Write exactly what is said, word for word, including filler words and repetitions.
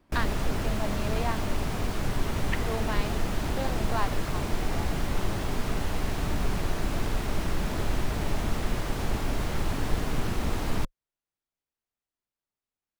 อ่านหนังสือเก่งวันนี้หรือยังรู้ไหมเรื่องนี้กลายเป็นคำ